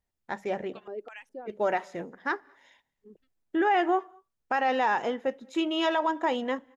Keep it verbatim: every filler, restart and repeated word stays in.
hacia arriba. Como decoración. Decoración, ajá. Luego, para la, el fettuccine a la huancaína,